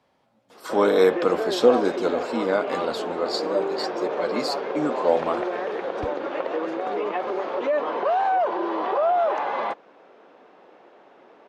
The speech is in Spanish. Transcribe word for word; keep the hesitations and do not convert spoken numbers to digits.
Fue profesor de teología en las universidades de París y Roma.